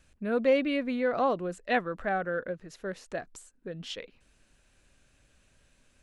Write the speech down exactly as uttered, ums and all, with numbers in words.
No baby of a year old was ever prouder of his first steps than she.